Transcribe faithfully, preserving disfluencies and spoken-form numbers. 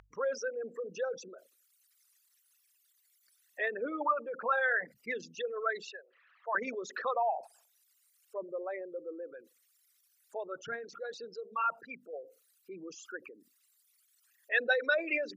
prison and from judgment. And who will declare his generation? For he was cut off from the land of the living. For the transgressions of my people he was stricken. And they made his